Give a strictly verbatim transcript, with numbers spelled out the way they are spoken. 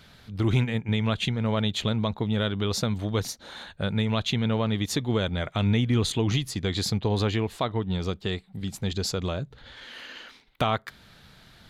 druhý nejmladší jmenovaný člen bankovní rady, byl jsem vůbec nejmladší jmenovaný viceguvernér a nejdýl sloužící, takže jsem toho zažil fakt hodně za těch víc než deset let. Tak